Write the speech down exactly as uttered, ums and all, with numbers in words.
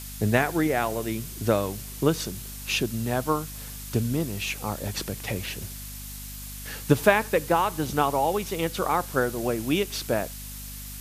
And that reality, though, listen, should never diminish our expectation. The fact that God does not always answer our prayer the way we expect